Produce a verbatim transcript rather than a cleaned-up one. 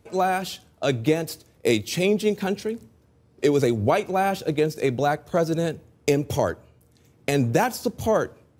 backlash against a changing country. It was a white lash against a black president in part. And that's the part